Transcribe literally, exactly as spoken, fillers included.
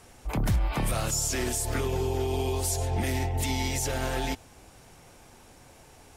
Was ist bloß mit dieser Liebe?